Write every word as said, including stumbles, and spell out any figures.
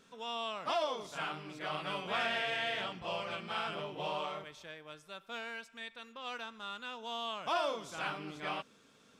War. Oh, Sam's gone away on board a man o' war. Wishay was the first mate on board a man o' war. Oh, Sam's gone.